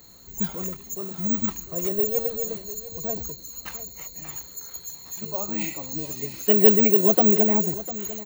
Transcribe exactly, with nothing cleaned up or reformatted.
बोले बोले हाँ ये ले ये ले ये ले उठा इसको। चल जल्दी निकल गौतम, निकल यहाँ से। गौतम निकल।